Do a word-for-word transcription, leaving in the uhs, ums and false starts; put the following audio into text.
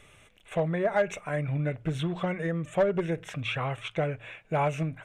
Vor mehr als hundert Besuchern im vollbesetzten Schafstall lasen